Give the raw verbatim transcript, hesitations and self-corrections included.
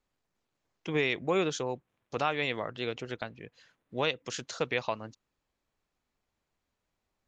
对，我有的时候不大愿意玩这个，就是感觉我也不是特别好能。